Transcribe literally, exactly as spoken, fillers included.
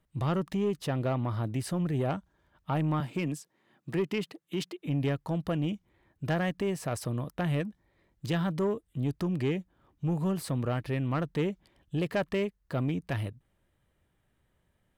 ᱵᱷᱟᱨᱚᱛᱤᱭᱚ ᱪᱟᱸᱜᱟ ᱢᱟᱦᱟᱫᱤᱥᱚᱢ ᱨᱮᱭᱟᱜ ᱟᱭᱢᱟ ᱦᱤᱸᱥ ᱵᱨᱤᱴᱤᱥ ᱤᱥᱴ ᱤᱱᱰᱤᱭᱟ ᱠᱳᱢᱯᱟᱱᱤ ᱫᱟᱨᱟᱭᱛᱮ ᱥᱟᱥᱚᱱᱚᱜ ᱛᱟᱦᱮᱸᱫ, ᱡᱟᱦᱟᱸ ᱫᱚ ᱧᱩᱛᱩᱢ ᱜᱮ ᱢᱩᱜᱷᱚᱞ ᱥᱚᱢᱨᱟᱴ ᱨᱮᱱ ᱢᱟᱬᱛᱮ ᱞᱮᱠᱟᱛᱮᱭ ᱠᱟᱹᱢᱤᱭ ᱛᱟᱦᱮᱸᱫ ᱾